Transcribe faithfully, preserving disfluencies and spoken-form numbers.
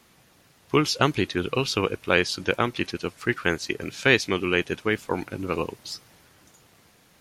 Pulse amplitude also applies to the amplitude of frequency and phase modulated waveform envelopes.